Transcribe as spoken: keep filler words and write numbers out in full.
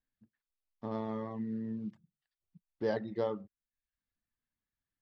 Ähm, bergiger